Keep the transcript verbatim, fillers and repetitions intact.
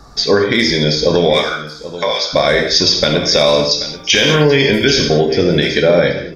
or haziness of the water caused by suspended solids generally invisible to the naked eye.